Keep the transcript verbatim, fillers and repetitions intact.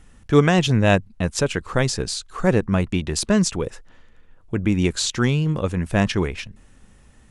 To imagine that, at such a crisis, credit might be dispensed with would be the extreme of infatuation.